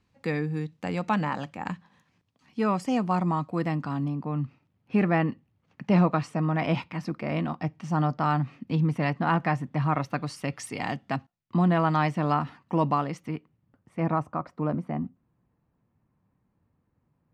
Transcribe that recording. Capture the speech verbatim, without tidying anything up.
köyhyyttä, jopa nälkää. Joo, se ei ole varmaan kuitenkaan niin kuin hirveän tehokas semmoinen ehkäisykeino, että sanotaan ihmisille, että no älkää sitten harrastako seksiä, että monella naisella globaalisti se raskaaksi tulemisen